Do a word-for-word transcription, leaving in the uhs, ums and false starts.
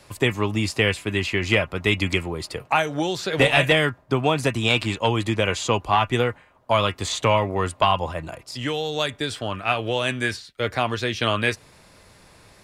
if they've released theirs for this year's yet, but they do giveaways too. I will say, well, they, I, they're the ones that the Yankees always do that are so popular are like the Star Wars bobblehead nights. You'll like this one. Uh, we'll end this uh, conversation on this.